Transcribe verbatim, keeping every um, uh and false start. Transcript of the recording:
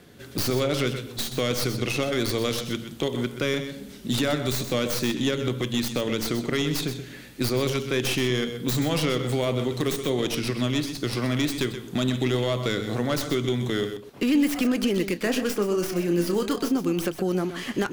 залежить ситуація в державі, залежить від того, від те, як до ситуації, як до подій ставляться українці, і залежить те, чи зможе влада, використовуючи журналіст, журналістів, маніпулювати громадською думкою. Вінницькі медійники теж висловили свою незгоду з новим законом.